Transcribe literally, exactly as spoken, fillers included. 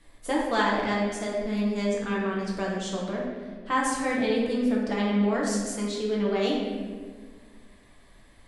Seth Ladd, Ed said, putting his arm on his brother's shoulder. Hast heard anything from Dinah Morse since she went away?